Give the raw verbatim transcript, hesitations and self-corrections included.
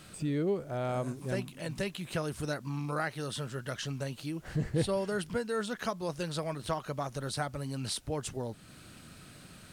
to you. Um, thank, and thank you, Kelly, for that miraculous introduction. Thank you. So there's been there's a couple of things I want to talk about that is happening in the sports world.